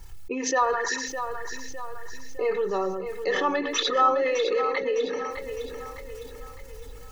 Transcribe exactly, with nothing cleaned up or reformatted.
Exato, exato, exato. É verdade. É verdade. É, realmente Portugal é, é pequenino.